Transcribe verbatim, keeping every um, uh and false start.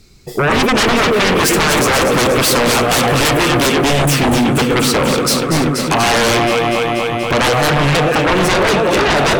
Or even any of the previous times I played Persona, I never get into the personas. I, but I had the ones that like, yeah,